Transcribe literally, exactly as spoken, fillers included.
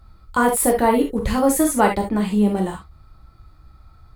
आज सकाळी उठावंसंच वाटत नाहीये मला.